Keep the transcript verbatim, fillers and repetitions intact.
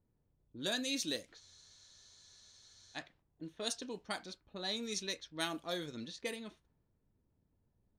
Learn these licks. And first of all, practice playing these licks round over them. Just getting a